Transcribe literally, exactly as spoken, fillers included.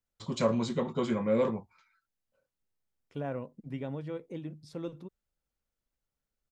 escuchar música porque si no me duermo. Claro, digamos yo, el, solo tú